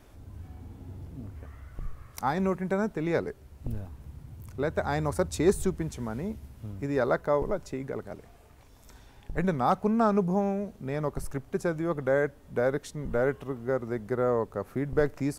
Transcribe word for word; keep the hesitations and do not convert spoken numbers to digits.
ఆయన నోటింటేనే తెలియాలి, లేకపోతే ఆయన ఒకసారి చేసి చూపించమని ఇది ఎలా కావాలో చేయగలగాలి. అండ్ నాకున్న అనుభవం, నేను ఒక స్క్రిప్ట్ చదివి ఒక డైరెక్ట్ డైరెక్షన్ డైరెక్టర్ గారి దగ్గర ఒక ఫీడ్బ్యాక్ తీసుకు